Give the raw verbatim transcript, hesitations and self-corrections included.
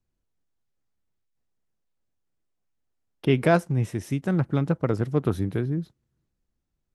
¿Qué gas necesitan las plantas para hacer fotosíntesis?